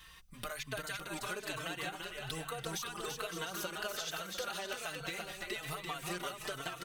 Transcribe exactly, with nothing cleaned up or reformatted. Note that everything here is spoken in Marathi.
भ्रष्टाचार उघड करणाऱ्या धोकादर्शक लोकांना सरकार शांत राहायला सांगते तेव्हा माझे रक्त